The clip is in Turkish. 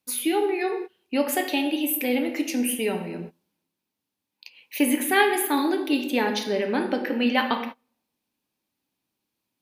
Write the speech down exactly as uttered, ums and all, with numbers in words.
önemsiyor muyum yoksa kendi hislerimi küçümsüyor muyum? Fiziksel ve sağlık ihtiyaçlarımın bakımıyla aktif